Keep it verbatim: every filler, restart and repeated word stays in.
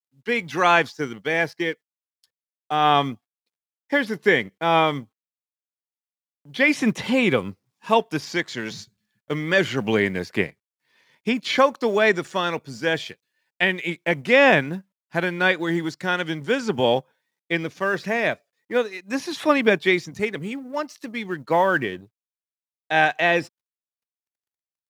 big drives to the basket. Um, here's the thing. Um, Jason Tatum helped the Sixers immeasurably in this game. He choked away the final possession. And he, again, had a night where he was kind of invisible in the first half. You know, this is funny about Jason Tatum. He wants to be regarded uh, as